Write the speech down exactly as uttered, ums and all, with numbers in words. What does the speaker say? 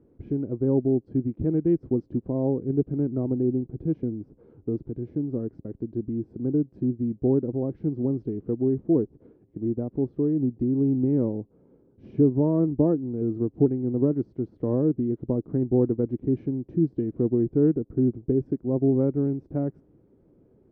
option available to the candidates was to file independent nominating petitions. Those petitions are expected to be submitted to the Board of Elections Wednesday, February fourth. You can read that full story in the Daily Mail. Siobhan Barton is reporting in the Register Star. The Ichabod Crane Board of Education Tuesday, February third, approved basic level veterans tax